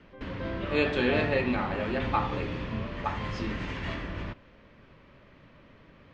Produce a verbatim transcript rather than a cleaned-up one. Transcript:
你嘅嘴咧係牙有一百零八支。